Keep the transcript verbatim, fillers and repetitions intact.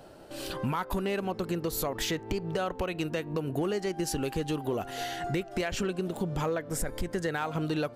মাখনের মতো কিন্তু সফট। সে টিপ দেওয়ার পরে কিন্তু একদম গলে যাইতেছিল খেজুরগুলা, দেখতে আসলে কিন্তু খুব ভালো লাগতেছে। আর খেতে যায় না আলহামদুলিল্লাহ